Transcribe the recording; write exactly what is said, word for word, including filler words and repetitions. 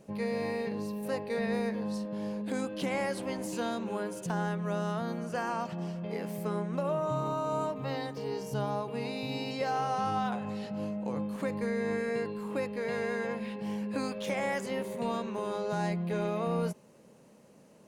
Flickers, flickers. Who cares when someone's time runs out? If a moment is all we are, or quicker, quicker. Who cares if one more light goes